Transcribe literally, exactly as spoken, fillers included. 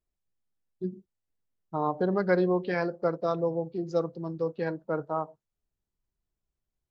हाँ, फिर मैं गरीबों की हेल्प करता, लोगों की, जरूरतमंदों की हेल्प करता।